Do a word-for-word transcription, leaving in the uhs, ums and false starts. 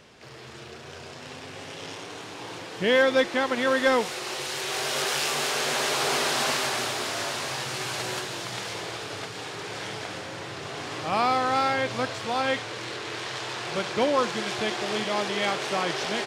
Here they come, and here we go. All right, looks like Baddour's going to take the lead on the outside, Schmidt.